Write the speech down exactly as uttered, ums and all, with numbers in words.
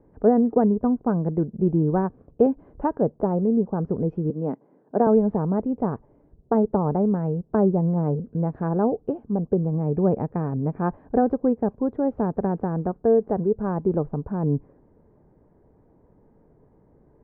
เพราะฉะนั้นวันนี้ต้องฟังกันดีๆว่าเอ๊ะถ้าเกิดใจไม่มีความสุขในชีวิตเนี่ยเรายังสามารถที่จะไปต่อได้ไหมไปยังไงนะคะแล้วเอ๊ะมันเป็นยังไงด้วยอาการนะคะเราจะคุยกับผู้ช่วยศาสตราจารย์ดรจันวิภา ดิโลกสัมพันธ์